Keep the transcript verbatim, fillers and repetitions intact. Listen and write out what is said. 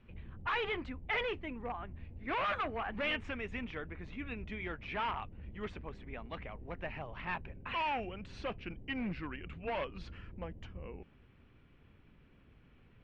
I didn't do anything wrong. You're the one. Ransom is injured because you didn't do your job. You were supposed to be on lookout. What the hell happened? Oh, and such an injury it was. My toe.